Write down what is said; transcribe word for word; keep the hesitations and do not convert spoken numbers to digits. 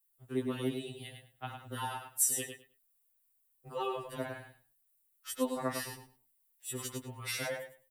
прямая линия, одна цель. Глава вторая. Что хорошо, все, что повышает